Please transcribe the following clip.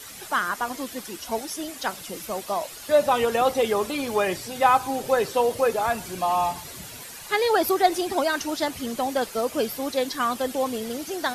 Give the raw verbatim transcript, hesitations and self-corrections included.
法帮助自己重新掌权收购。院长有了解有立委施压部会收贿的案子吗？韩立委苏震清同样出身屏东的阁揆苏贞昌跟多名民进党